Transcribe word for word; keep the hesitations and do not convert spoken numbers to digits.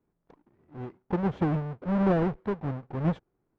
eh, ¿cómo se vincula esto con, con eso